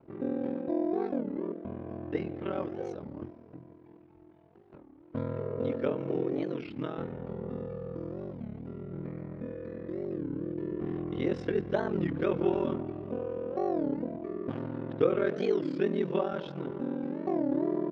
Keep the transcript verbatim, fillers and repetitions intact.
Да и правда сама никому не нужна. Если там никого, кто родился, неважно,